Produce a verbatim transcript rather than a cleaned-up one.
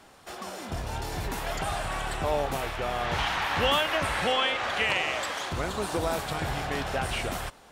Oh my gosh. One point game. When was the last time he made that shot?